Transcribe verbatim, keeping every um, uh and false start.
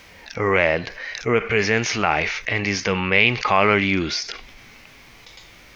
Red represents life and is the main color used.